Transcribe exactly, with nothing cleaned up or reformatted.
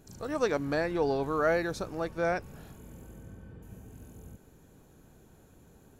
Don't you have like a manual override or something like that?